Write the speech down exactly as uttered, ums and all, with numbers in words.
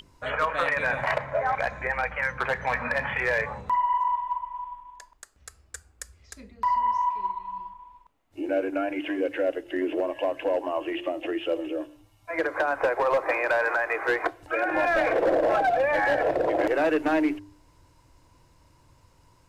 Don't say that. God damn, I can't even protect my N C A. This video is so scary. United ninety-three, that traffic for you is one o'clock, twelve miles eastbound three seven zero. Negative contact, we're looking, United ninety-three. United ninety-three.